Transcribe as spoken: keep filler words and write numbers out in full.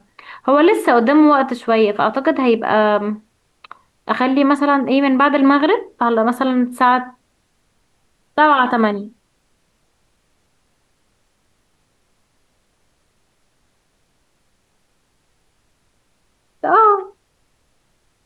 هو لسه قدامه وقت شوية، فاعتقد هيبقى اخلي مثلا ايه من بعد المغرب على مثلا الساعة سبعة تمانية. اه